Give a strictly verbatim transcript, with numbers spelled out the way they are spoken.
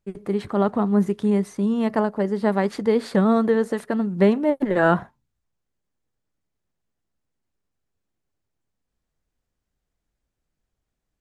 Eles colocam uma musiquinha assim, aquela coisa já vai te deixando e você ficando bem melhor.